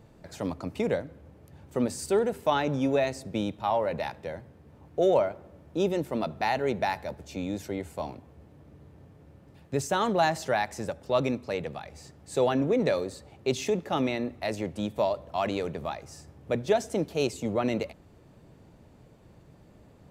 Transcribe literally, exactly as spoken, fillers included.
from a computer, from a certified U S B power adapter, or even from a battery backup which you use for your phone. The Sound Blaster X is a plug-and-play device, so on Windows, it should come in as your default audio device. But just in case you run into